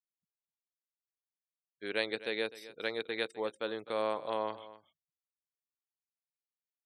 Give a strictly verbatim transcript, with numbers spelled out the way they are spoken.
Ő rengeteget, rengeteget volt velünk a, a